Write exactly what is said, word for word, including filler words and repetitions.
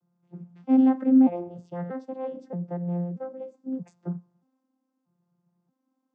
En la primera edición no se realizó el torneo de dobles mixto.